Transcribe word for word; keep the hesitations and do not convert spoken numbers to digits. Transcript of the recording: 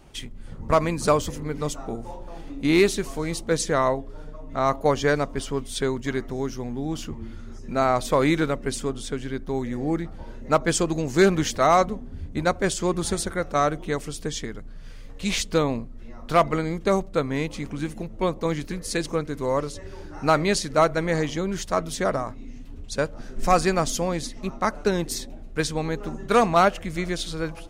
para amenizar o sofrimento do nosso povo. E esse foi em especial a COGÉ na pessoa do seu diretor João Lúcio, na Soília na pessoa do seu diretor Yuri, na pessoa do governo do estado e na pessoa do seu secretário, que é o Francisco Teixeira, que estão trabalhando ininterruptamente, inclusive com plantões de trinta e seis, quarenta e oito horas, na minha cidade, na minha região e no estado do Ceará, certo? Fazendo ações impactantes para esse momento dramático que vive a sociedade